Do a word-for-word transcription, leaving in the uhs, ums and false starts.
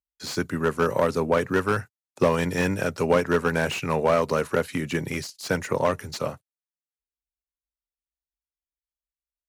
Mississippi River or the White River, flowing in at the White River National Wildlife Refuge in east central Arkansas.